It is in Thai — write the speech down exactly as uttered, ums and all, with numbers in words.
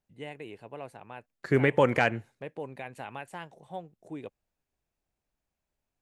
แยกได้อีกครับว่าเราสามารถคือไม่สร้างปนกันไม่ปนกันสามารถสร้างห้องคุยกับ